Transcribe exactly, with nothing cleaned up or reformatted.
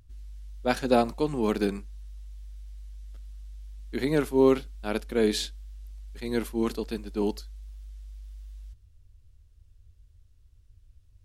weggedaan kon worden. U ging ervoor naar het kruis. U ging ervoor tot in de dood.